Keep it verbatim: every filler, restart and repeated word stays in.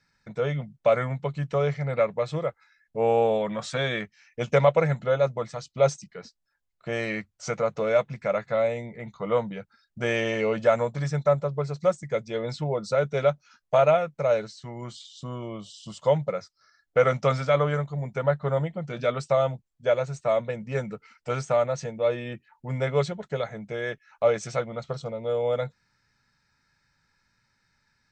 Entonces, paren un poquito de generar basura. O no sé, el tema, por ejemplo, de las bolsas plásticas, que se trató de aplicar acá en, en Colombia, de hoy ya no utilicen tantas bolsas plásticas, lleven su bolsa de tela para traer sus, sus, sus compras. Pero entonces ya lo vieron como un tema económico, entonces ya lo estaban, ya las estaban vendiendo. Entonces estaban haciendo ahí un negocio porque la gente, a veces algunas personas no eran